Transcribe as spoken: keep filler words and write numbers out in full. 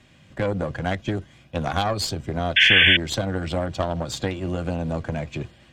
code. They'll connect you in the House. If you're not sure who your senators are, tell them what state you live in, and they'll connect you.